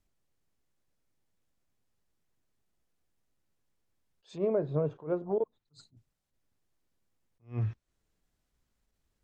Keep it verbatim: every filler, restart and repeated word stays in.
Sim, mas são escolhas boas. Hum.